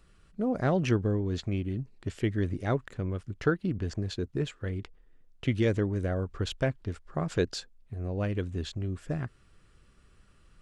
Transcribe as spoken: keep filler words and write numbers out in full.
No algebra was needed to figure the outcome of the turkey business at this rate, together with our prospective profits in the light of this new fact.